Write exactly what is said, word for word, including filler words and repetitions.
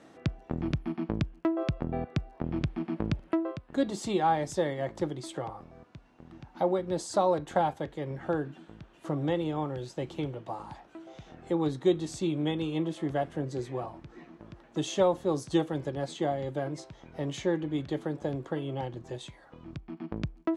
Good to see I S A activity strong. I witnessed solid traffic and heard from many owners they came to buy. It was good to see many industry veterans as well. The show feels different than S G I events and sure to be different than Print United this year.